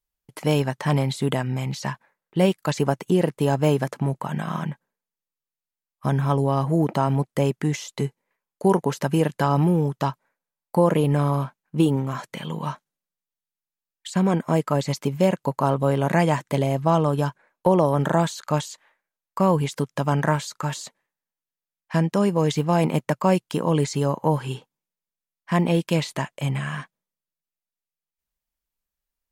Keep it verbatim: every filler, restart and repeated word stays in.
veivät hänen sydämensä, leikkasivat irti ja veivät mukanaan. Hän haluaa huutaa, mutta ei pysty. Kurkusta virtaa muuta, korinaa, vingahtelua. Samanaikaisesti verkkokalvoilla räjähtelee valoja, olo on raskas, kauhistuttavan raskas. Hän toivoisi vain, että kaikki olisi jo ohi. Hän ei kestä enää.